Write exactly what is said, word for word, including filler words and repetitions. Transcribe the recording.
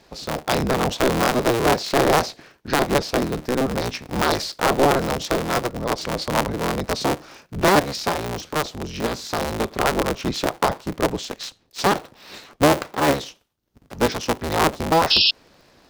Ainda não saiu nada da iOS. Aliás, já havia saído anteriormente, mas agora não saiu nada com relação a essa nova regulamentação. Deve sair nos próximos dias. Saindo, eu trago a notícia aqui para vocês, certo? Bom, é isso. Deixa a sua opinião aqui embaixo.